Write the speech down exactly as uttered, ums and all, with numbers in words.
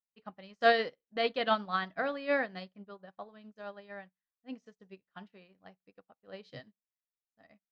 company. So they get online earlier and they can build their followings earlier. And I think it's just a big country, like bigger population. So